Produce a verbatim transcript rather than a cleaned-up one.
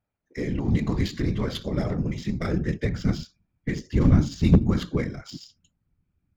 El único distrito escolar municipal de Texas gestiona cinco escuelas.